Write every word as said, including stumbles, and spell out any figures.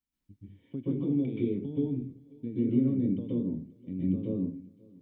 Fue como que, ¡pum!, le dieron en todo, en todo.